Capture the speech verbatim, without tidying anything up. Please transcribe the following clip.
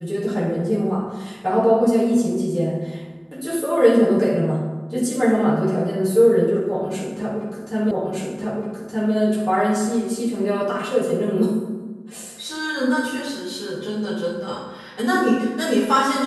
我觉得很人性化。然后包括像疫情期间，就所有人全都给了嘛，就基本上满足条件的所有人就是广社，他他们广社，他他们华人戏戏称叫大社签证嘛。是，那确实是真的真的。哎，那你那你发现